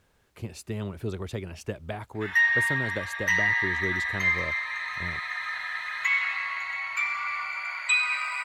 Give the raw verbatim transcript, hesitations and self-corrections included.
can't stand when it feels like we're taking a step backward. But sometimes that step backward is really just kind of a... Uh,